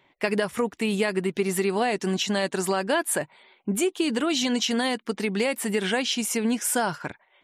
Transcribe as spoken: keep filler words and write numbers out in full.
Когда фрукты и ягоды перезревают и начинают разлагаться, дикие дрожжи начинают потреблять содержащийся в них сахар.